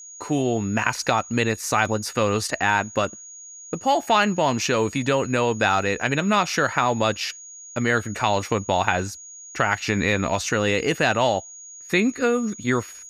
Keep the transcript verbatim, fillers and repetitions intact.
cool mascot minute silence photos to add, but the Paul Finebaum show, if you don't know about it, I mean, I'm not sure how much American college football has traction in Australia, if at all. Think of your